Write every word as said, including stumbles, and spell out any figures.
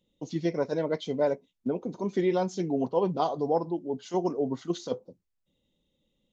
وفي فكره تانيه ما جاتش في بالك، ان ممكن تكون فريلانسنج ومرتبط بعقد برضه وبشغل وبفلوس ثابته.